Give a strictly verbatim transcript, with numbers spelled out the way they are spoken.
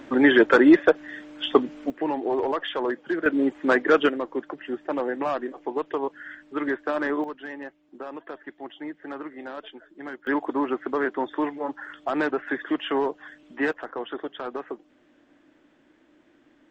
niže tarife, što bi puno olakšalo i privrednicima i građanima koji otkupljuju stanove, mladima pogotovo. S druge strane, uvođenje da notarski pomoćnici na drugi način imaju priliku duže se bave tom službom, a ne da su isključivo djeca kao što je slučaj do sad.